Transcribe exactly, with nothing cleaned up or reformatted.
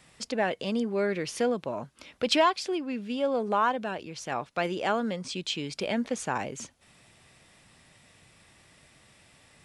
just about any word or syllable, but you actually reveal a lot about yourself by the elements you choose to emphasize.